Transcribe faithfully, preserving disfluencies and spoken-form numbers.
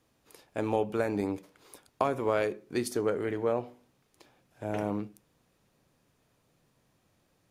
and more blending. Either way, these two work really well. Um,